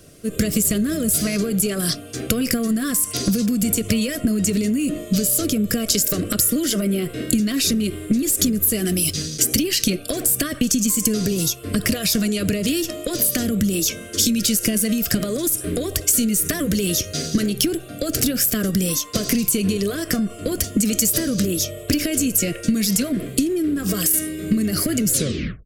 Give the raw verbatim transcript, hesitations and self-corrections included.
Вы профессионалы своего дела. Только у нас вы будете приятно удивлены высоким качеством обслуживания и нашими низкими ценами. Стрижки от ста пятидесяти рублей, окрашивание бровей от ста рублей, химическая завивка волос от семисот рублей, маникюр от трёхсот рублей, покрытие гель-лаком от девятисот рублей. Приходите, мы ждем именно вас. Мы находимся